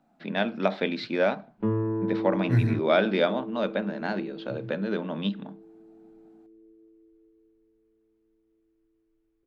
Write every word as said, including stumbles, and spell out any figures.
Al final, la felicidad de forma individual, uh-huh. digamos, no depende de nadie, o sea, depende de uno mismo.